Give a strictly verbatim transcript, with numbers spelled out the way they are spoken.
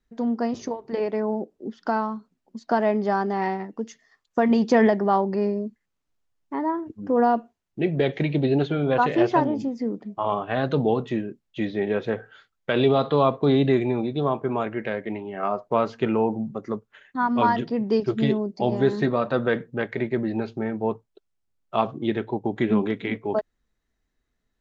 तुम कहीं शॉप ले रहे हो, उसका उसका रेंट जाना है, कुछ फर्नीचर लगवाओगे, है ना, हम्म। थोड़ा नहीं, बेकरी के बिजनेस में वैसे काफी ऐसा। सारी चीजें होती हैं। हाँ, है तो बहुत चीज चीजें, जैसे पहली बात तो आपको यही देखनी होगी कि वहाँ पे मार्केट है कि नहीं है, आसपास के लोग मतलब। हाँ, अब जो, मार्केट देखनी क्योंकि होती है। ऑब्वियस सी बात है, बे, बेकरी के बिजनेस में बहुत। आप ये देखो, कुकीज होंगे, केक हो,